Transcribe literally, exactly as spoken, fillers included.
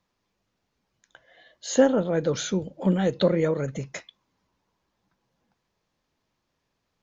Zer erre duzu hona etorri aurretik?